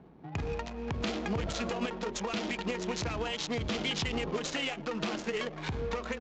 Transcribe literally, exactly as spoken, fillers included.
Mój przydomek to człapik, nie słyszałeś? Nie dziwię się, nie błyszczy jak Don Basyl. Trochę